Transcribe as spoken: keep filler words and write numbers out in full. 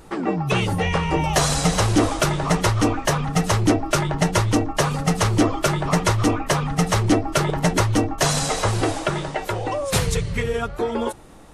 Chequea como